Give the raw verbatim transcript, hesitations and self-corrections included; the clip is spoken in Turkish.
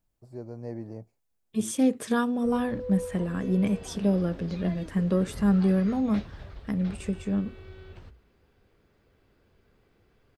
Ya da ne bileyim. Bir şey travmalar mesela yine etkili olabilir. Evet hani doğuştan diyorum ama hani bir çocuğun